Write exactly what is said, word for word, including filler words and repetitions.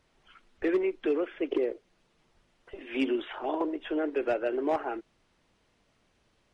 ببینید درسته که ویروس ها میتونن به بدن ما هم